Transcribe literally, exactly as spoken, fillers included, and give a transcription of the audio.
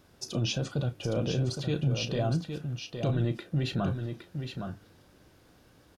und Chefredakteur der Illustrierten Stern, Dominik Wichmann.